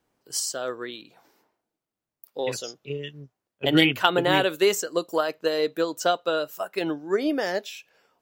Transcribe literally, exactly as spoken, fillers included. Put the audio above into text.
Sorry. Awesome. Yes, in... And then coming Agreed. out of this, it looked like they built up a fucking rematch